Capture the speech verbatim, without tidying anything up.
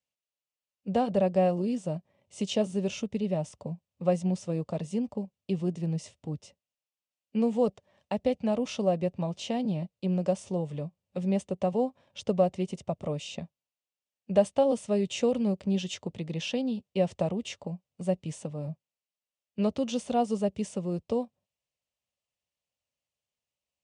Да, дорогая Луиза, сейчас завершу перевязку, возьму свою корзинку и выдвинусь в путь. Ну вот, опять нарушила обет молчания и многословлю, вместо того, чтобы ответить попроще. Достала свою черную книжечку прегрешений и авторучку, записываю. Но тут же сразу записываю то,